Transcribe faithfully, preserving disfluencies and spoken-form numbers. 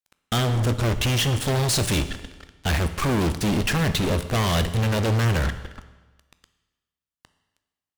Of the Cartesian philosophy, I have proved the eternity of God in another manner.